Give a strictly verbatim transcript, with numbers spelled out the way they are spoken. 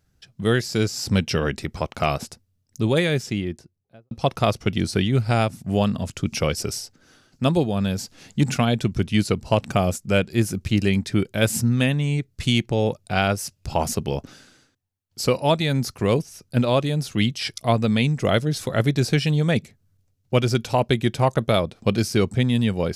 versus majority podcast. The way I see it, as a podcast producer, you have one of two choices. Number one is you try to produce a podcast that is appealing to as many people as possible. So audience growth and audience reach are the main drivers for every decision you make. What is the topic you talk about? What is the opinion you voice?